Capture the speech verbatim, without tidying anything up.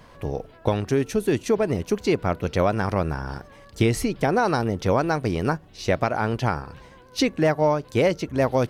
또 공주의 추수의 초반에 축제 발도 재완낭로나 계시 장난나는 재완낭배이나 셰발 앙창 직래고 계직래고